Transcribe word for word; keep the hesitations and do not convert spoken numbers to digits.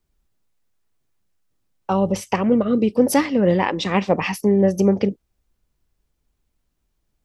اه بس التعامل معاهم بيكون سهل ولا لا؟ مش عارفة، بحس ان الناس دي ممكن.